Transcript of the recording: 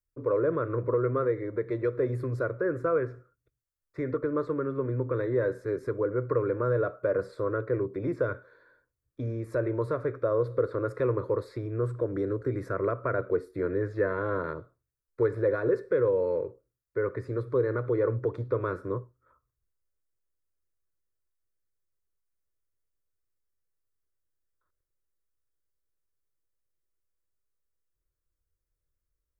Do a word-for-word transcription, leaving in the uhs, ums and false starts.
un problema, no problema de, de que yo te hice un sartén, ¿sabes? Siento que es más o menos lo mismo con la I A, se, se vuelve problema de la persona que lo utiliza y salimos afectados personas que a lo mejor sí nos conviene utilizarla para cuestiones ya, pues legales, pero, pero que sí nos podrían apoyar un poquito más, ¿no?